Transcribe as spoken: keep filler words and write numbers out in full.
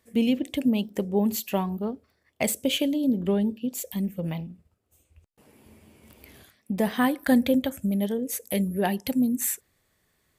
believed to make the bones stronger, especially in growing kids and women. The high content of minerals and vitamins